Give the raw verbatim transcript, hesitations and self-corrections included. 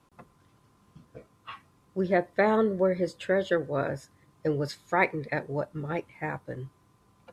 We had found where his treasure was, and was frightened at what might happen.